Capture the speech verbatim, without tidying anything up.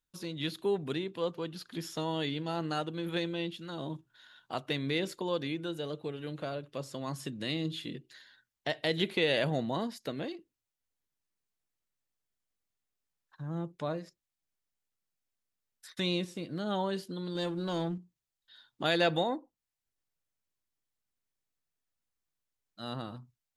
assim, descobri pela tua descrição aí, mas nada me vem em mente, não. A tem meias coloridas, ela cura de um cara que passou um acidente. É, é de quê? É romance também? Rapaz. Sim, sim. Não, isso não me lembro, não. Mas ele é bom? Aham.